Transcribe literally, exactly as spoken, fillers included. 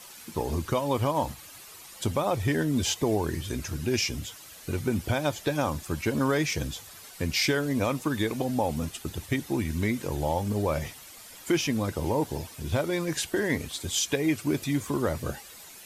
people who call it home. It's about hearing the stories and traditions that have been passed down for generations and sharing unforgettable moments with the people you meet along the way. Fishing like a local is having an experience that stays with you forever.